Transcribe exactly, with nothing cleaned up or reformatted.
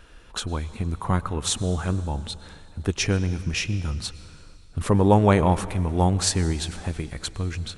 Away came the crackle of small hand bombs and the churning of machine guns, and from a long way off came a long series of heavy explosions.